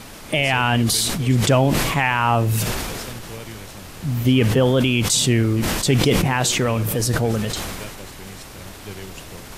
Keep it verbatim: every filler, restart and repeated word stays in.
and you don't have the ability to to get past your own physical limit.